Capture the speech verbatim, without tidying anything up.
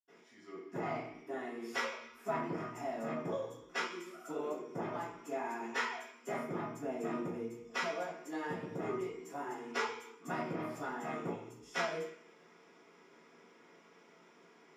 She's a bad thing, fine as hell. Oh my God, that's my baby. Caroline, you did fine, mighty fine. Shut it.